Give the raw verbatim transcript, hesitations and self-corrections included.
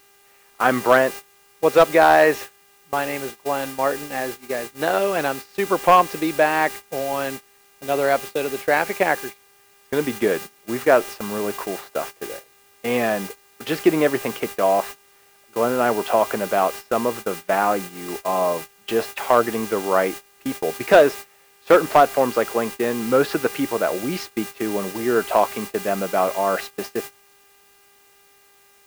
I'm Brent. What's up, guys? My name is Glenn Martin, as you guys know, and I'm super pumped to be back on another episode of the Traffic Hackers. It's going to be good. We've got some really cool stuff today. And just getting everything kicked off, Glenn and I were talking about some of the value of just targeting the right people. Because certain platforms like LinkedIn, most of the people that we speak to when we are talking to them about our specific